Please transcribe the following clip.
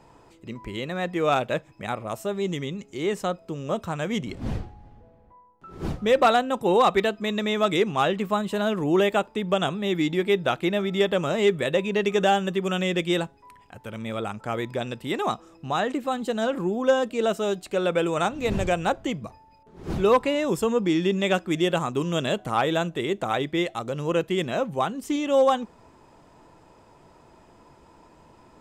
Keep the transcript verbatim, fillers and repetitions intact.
ඉතින් පේනවා ඇති ඔයාට මෙයා රස විඳින්මින් ඒ සත්තුන්ව කන විදිය. මේ බලන්නකෝ අපිටත් මෙන්න මේ වගේ মালටි ෆන්ක්ෂනල් රූලර් එකක් තිබ්බනම් මේ වීඩියෝ එකේ දකින විදියටම මේ වැඩ කිඩ ටික දාන්න තිබුණා නේද කියලා. අතර මේවා ලංකාවෙත් ගන්න තියෙනවා. মালටි ෆන්ක්ෂනල් රූලර් කියලා සර්ච් කරලා බැලුවා නම් ගෙන්න ගන්නත් තිබ්බා. ලෝකයේ උසම බිල්ඩින් එකක් විදියට හඳුන්වන තායිලන්තයේ තායිපේ අගනුවර තියෙන one oh one